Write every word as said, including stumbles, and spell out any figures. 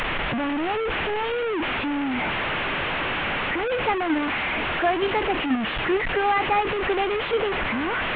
バレンタインって神様が恋人たちに祝福を与えてくれる日ですか？